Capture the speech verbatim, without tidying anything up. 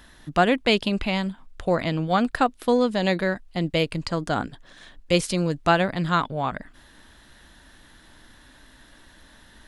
Buttered baking pan, pour in one cupful of vinegar and bake until done, basting with butter and hot water.